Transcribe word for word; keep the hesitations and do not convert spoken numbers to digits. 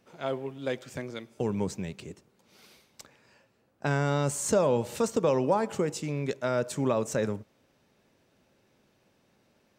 I would like to thank them. Almost naked. Uh, so, first of all, why creating a tool outside of